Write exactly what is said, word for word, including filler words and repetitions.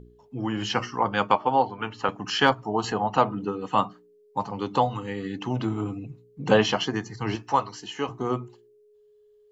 Oui, ils cherchent toujours la meilleure performance, donc même si ça coûte cher, pour eux c'est rentable, de, enfin, en termes de temps et tout, de d'aller chercher des technologies de pointe. Donc c'est sûr que